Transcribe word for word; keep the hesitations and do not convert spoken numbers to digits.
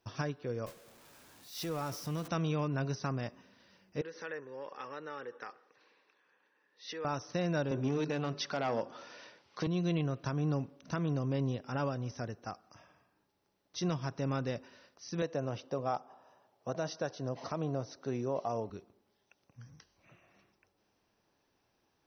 廃墟よ、主はその民を慰め、エルサレムをあがなわれた。主は聖なる御腕の力を国々の民の民の目にあらわにされた。地の果てまですべての人が私たちの神の救いを仰ぐ。